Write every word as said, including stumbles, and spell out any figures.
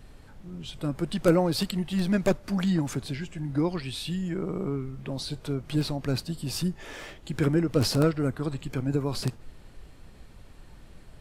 C'est un petit palan ici qui n'utilise même pas de poulie en fait, c'est juste une gorge ici, euh, dans cette pièce en plastique ici, qui permet le passage de la corde et qui permet d'avoir ces